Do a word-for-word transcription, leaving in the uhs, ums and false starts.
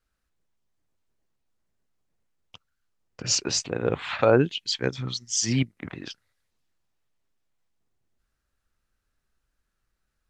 Das ist leider falsch. Es wäre zweitausendsieben gewesen.